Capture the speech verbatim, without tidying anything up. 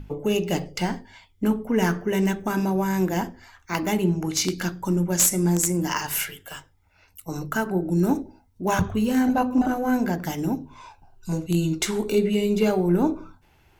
okwegatta n'okulaakulana kw'amawanga agali mu bukiikakkono bwa Ssemazinga Africa. Omukago guno gwakuyamba ku mawanga gano mu bintu eby'enjawulo